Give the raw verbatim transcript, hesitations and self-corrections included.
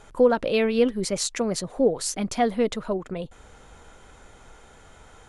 Call up Ariel, who's as strong as a horse, and tell her to hold me.